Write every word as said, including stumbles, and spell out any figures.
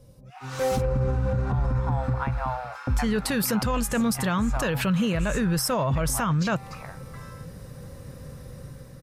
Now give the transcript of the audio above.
Tiotusentals demonstranter från hela U S A har samlat